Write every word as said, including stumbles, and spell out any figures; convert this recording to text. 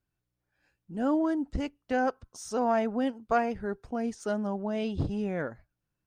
No one picked up, so I went by her place on the way here.